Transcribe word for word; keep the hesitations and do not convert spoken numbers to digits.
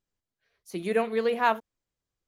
So you don't really have